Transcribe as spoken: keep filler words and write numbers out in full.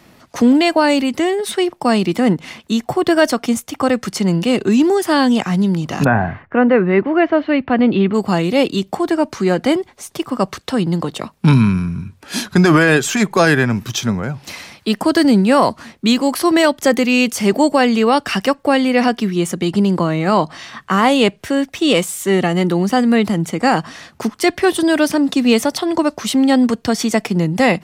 국내 과일이든 수입 과일이든 이 코드가 적힌 스티커를 붙이는 게 의무사항이 아닙니다. 네. 그런데 외국에서 수입하는 일부 과일에 이 코드가 부여된 스티커가 붙어 있는 거죠. 음, 근데 왜 수입 과일에는 붙이는 거예요? 이 코드는요, 미국 소매업자들이 재고 관리와 가격 관리를 하기 위해서 매기는 거예요. 아이에프피에스라는 농산물 단체가 국제 표준으로 삼기 위해서 천구백구십 년부터 시작했는데